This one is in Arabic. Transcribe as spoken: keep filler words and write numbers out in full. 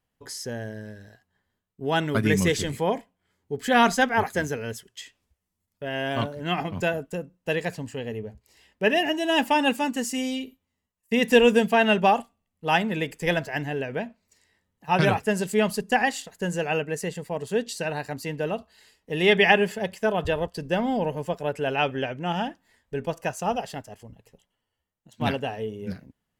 بوكس واحد وبلاي ستيشن فور، وبشهر سبعة راح تنزل على السويتش. فنوعهم طريقتهم شوي غريبة. بعدين عندنا فاينل فانتسي ثياتر ريذم فاينل بار لاين اللي تكلمت عنها اللعبة هذه، راح تنزل في يوم ستة عشر، راح تنزل على بلاي ستيشن فور وسويتش، سعرها خمسين دولار. اللي يبي يعرف أكثر جربت الدمو وروحوا فقرة الألعاب اللي لعبناها بالبودكاست هذا عشان تعرفون أكثر، بس ما له داعي